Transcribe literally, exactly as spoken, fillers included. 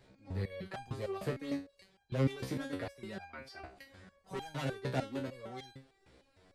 del campus de Albacete, la Universidad de Castilla-La Mancha. Julián, ¿qué tal? Bienvenido.